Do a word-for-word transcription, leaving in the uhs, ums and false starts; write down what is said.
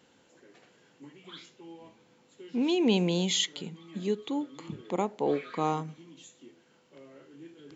мимимишки ютуб про паука